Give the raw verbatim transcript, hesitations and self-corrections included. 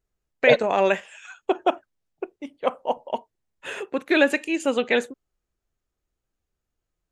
Peito alle. Joo. Mut kyllä se kissa sukelsi